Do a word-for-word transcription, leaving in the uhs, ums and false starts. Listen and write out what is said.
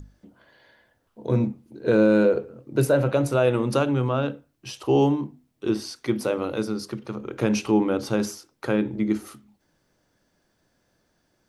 Und äh, bist einfach ganz alleine. Und sagen wir mal, Strom, es gibt's einfach, also es gibt keinen Strom mehr. Das heißt, kein, die, Gef-